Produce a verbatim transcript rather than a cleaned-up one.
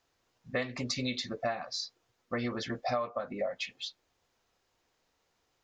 Ben continued to the pass, where he was repelled by the archers.